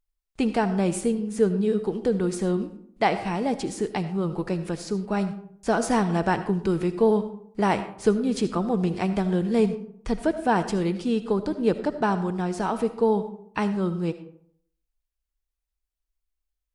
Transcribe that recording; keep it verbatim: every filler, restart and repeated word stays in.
Tình cảm nảy sinh dường như cũng tương đối sớm, đại khái là chịu sự ảnh hưởng của cảnh vật xung quanh. Rõ ràng là bạn cùng tuổi với cô, lại giống như chỉ có một mình anh đang lớn lên. Thật vất vả chờ đến khi cô tốt nghiệp cấp ba muốn nói rõ với cô, ai ngờ người